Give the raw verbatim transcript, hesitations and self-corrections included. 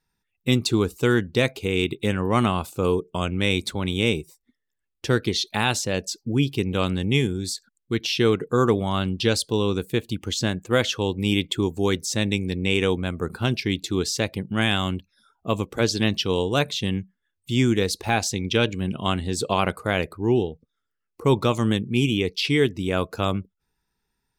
into a third decade in a runoff vote on May twenty-eighth. Turkish assets weakened on the news, which showed Erdogan just below the fifty percent threshold needed to avoid sending the NATO member country to a second round of a presidential election, viewed as passing judgment on his autocratic rule. Pro-government media cheered the outcome,